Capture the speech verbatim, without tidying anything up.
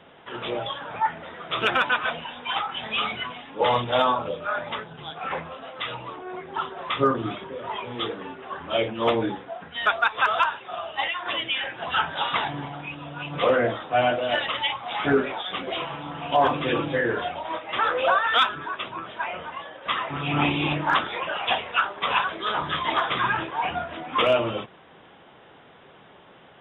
Going down to Kirby, Magnolia. Wearing tie-dye shirts, armpit hair. Driving a